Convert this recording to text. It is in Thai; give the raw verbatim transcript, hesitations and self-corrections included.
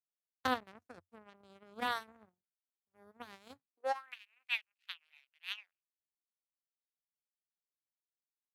อ่านหนังสือพิมพ์วันนี้หรือยังรู้ไหมเรื่องนั้นเป็นข่าวใหญ่ไปแล้ว